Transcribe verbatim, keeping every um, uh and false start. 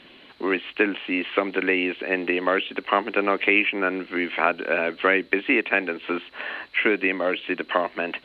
we still see some delays in the emergency department on occasion, and we've had uh, very busy attendances through the emergency department.